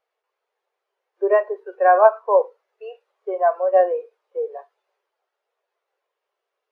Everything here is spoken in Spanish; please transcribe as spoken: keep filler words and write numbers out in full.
Durante su trabajo, Pip se enamora de Stella.